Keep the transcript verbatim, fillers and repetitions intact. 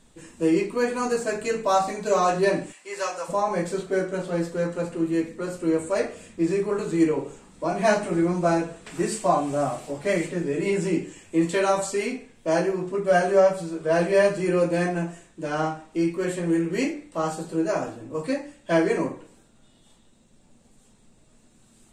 The equation of the circle passing through origin is of the form x square plus y square plus two g x plus two f y is equal to zero. One has to remember this formula. Okay, it is very easy. Instead of c, value put value of value as zero, then the equation will be passes through the origin. Okay, have a note.